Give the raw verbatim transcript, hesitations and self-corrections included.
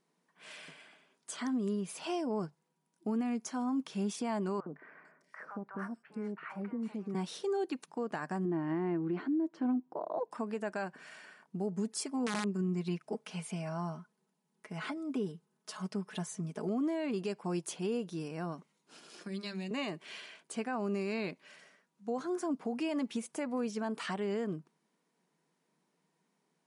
참 이 새 옷, 오늘 처음 게시한 옷, 그것도 하필 밝은색이나 흰 옷 입고 나간 날 우리 한나처럼 꼭 거기다가 뭐 묻히고 오는 분들이 꼭 계세요. 그 한디, 저도 그렇습니다. 오늘 이게 거의 제 얘기예요. 왜냐면은 제가 오늘 뭐 항상 보기에는 비슷해 보이지만 다른